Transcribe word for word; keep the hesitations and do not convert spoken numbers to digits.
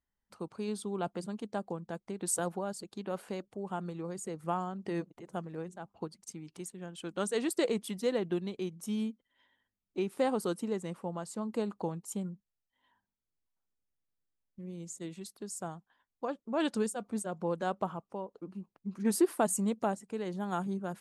entreprise ou la personne qui t'a contacté de savoir ce qu'il doit faire pour améliorer ses ventes, peut-être améliorer sa productivité, ce genre de choses. Donc, c'est juste étudier les données et dire et faire ressortir les informations qu'elles contiennent. Oui, c'est juste ça. Moi, moi, j'ai trouvé ça plus abordable par rapport. Je suis fascinée par ce que les gens arrivent à